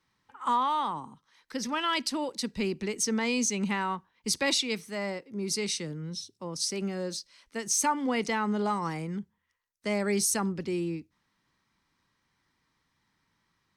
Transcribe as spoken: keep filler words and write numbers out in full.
Ah, because when I talk to people, it's amazing how, especially if they're musicians or singers, that somewhere down the line, there is somebody